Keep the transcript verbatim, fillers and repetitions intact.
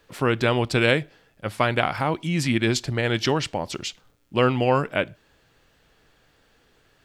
for a demo today and find out how easy it is to manage your sponsors. Learn more at